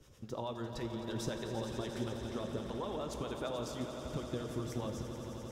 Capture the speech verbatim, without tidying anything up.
Auburn taking their second loss might be enough to drop down below us, but if L S U took their first loss